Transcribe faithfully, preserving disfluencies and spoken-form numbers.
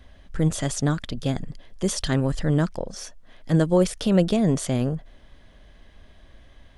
Princess knocked again, this time with her knuckles, and the voice came again, saying,